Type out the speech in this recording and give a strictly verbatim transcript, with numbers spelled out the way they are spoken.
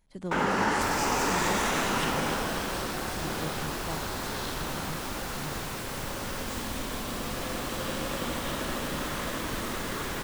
to the